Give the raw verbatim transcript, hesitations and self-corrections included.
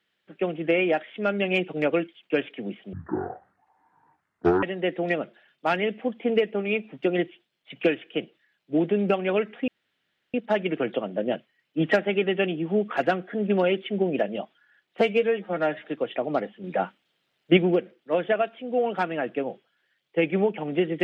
특경지대에 약 십만 명의 병력을 집결시키고 있습니다. 바이든 대통령은 만일 푸틴 대통령이 국경을 집결시킨 모든 병력을 투입하기로 결정한다면 이 차 세계대전 이후 가장 큰 규모의 침공이라며 세계를 변화시킬 것이라고 말했습니다. 미국은 러시아가 침공을 감행할 경우 대규모 경제 제재